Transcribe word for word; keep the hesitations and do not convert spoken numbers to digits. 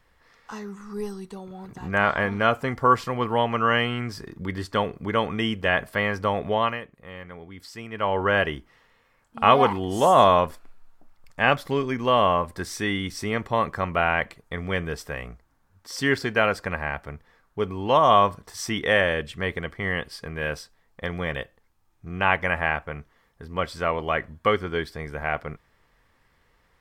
I really don't want that. Now, and nothing personal with Roman Reigns. We just don't. We don't need that. Fans don't want it, and we've seen it already. Yes. I would love, absolutely love, to see C M Punk come back and win this thing. Seriously doubt it's going to happen. Would love to see Edge make an appearance in this and win it. Not going to happen. As much as I would like both of those things to happen.